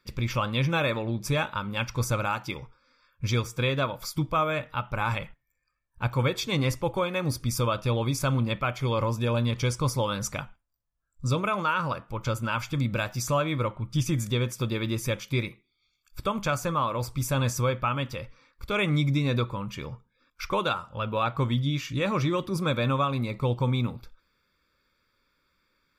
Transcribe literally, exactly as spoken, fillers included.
Prišla nežná revolúcia a Mňačko sa vrátil. Žil striedavo v Stupave a Prahe. Ako večne nespokojnému spisovateľovi sa mu nepáčilo rozdelenie Československa. Zomrel náhle počas návštevy Bratislavy v roku devätnásťstodeväťdesiatštyri. V tom čase mal rozpísané svoje pamäte, ktoré nikdy nedokončil. Škoda, lebo ako vidíš, jeho životu sme venovali niekoľko minút.